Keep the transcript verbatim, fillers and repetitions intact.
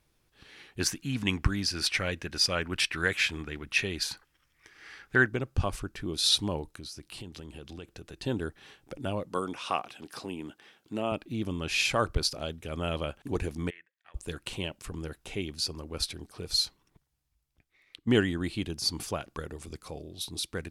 as the evening breezes tried to decide which direction they would chase. There had been a puff or two of smoke as the kindling had licked at the tinder, but now it burned hot and clean. Not even the sharpest-eyed Ganava would have made out their camp from their caves on the western cliffs. Miri reheated some flatbread over the coals and spread it